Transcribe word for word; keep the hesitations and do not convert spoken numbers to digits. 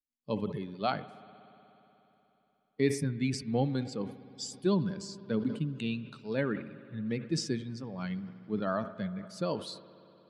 of a daily life. It's in these moments of stillness that we can gain clarity and make decisions aligned with our authentic selves.